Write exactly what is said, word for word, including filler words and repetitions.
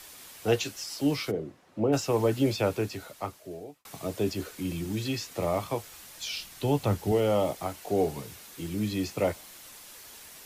Значит, слушаем. Мы освободимся от этих оков, от этих иллюзий, страхов. Что такое оковы, иллюзии и страхи?